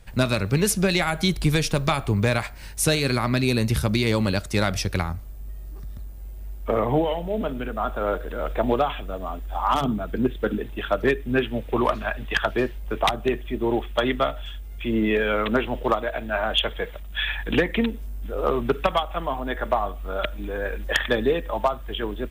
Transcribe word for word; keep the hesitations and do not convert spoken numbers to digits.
نظر. بالنسبة لعتيد كيفاش تبعتوا امبارح سير العملية الانتخابية يوم الاقتراع بشكل عام؟ هو عموما معناتها كملاحظة معناتها عامة بالنسبة للانتخابات نجم نقولوا أنها انتخابات تعديت في ظروف طيبة، في نجم نقول على أنها شفافة، لكن بالطبع ثم هناك بعض الإخلالات أو بعض التجاوزات